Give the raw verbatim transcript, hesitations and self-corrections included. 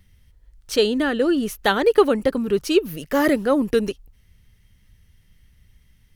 చైనాలో ఈ స్థానిక వంటకం రుచి వికారంగా ఉంటుంది.